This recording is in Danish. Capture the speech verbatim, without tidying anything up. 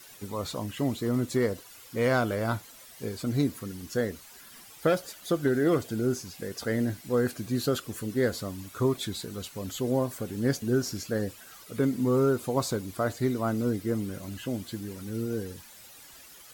vores organisationsevne til at lære og lære øh, sådan helt fundamentalt. Først så blev det øverste ledelseslag træne, hvorefter de så skulle fungere som coaches eller sponsorer for det næste ledelseslag, og den måde fortsatte vi faktisk hele vejen ned igennem organisationen, til vi var nede